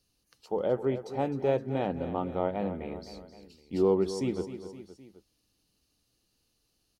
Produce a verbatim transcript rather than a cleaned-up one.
For every ten dead men among our enemies, you will receive a